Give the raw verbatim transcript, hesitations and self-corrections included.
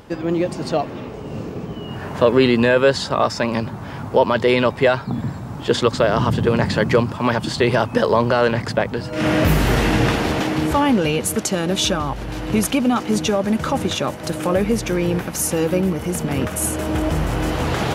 When you get to the top? Felt really nervous. I was thinking, what am I doing up here? It just looks like I'll have to do an extra jump. I might have to stay here a bit longer than expected. Finally, it's the turn of Sharp, who's given up his job in a coffee shop to follow his dream of serving with his mates.